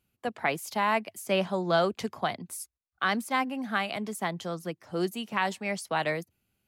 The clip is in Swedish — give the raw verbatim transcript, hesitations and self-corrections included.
the price tag, say hello to Quince. I'm snagging high-end essentials like cozy cashmere sweaters,